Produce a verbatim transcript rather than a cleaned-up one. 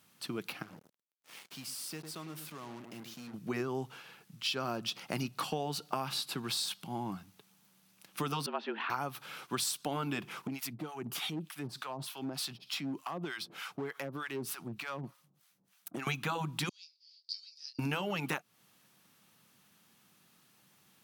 to account. He sits on the throne and he will judge, and he calls us to respond. For those of us who have responded, we need to go and take this gospel message to others wherever it is that we go. And we go doing, doing that, knowing that